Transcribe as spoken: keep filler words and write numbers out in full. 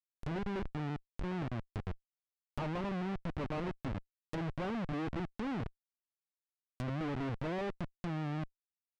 Allow me to provide you, and then you will be free. You will evolve